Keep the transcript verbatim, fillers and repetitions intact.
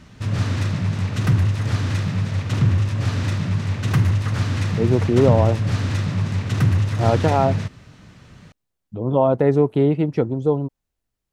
Tezuki rồi. Ờ chắc là đúng rồi, Tezuki phim trưởng Kim Dung.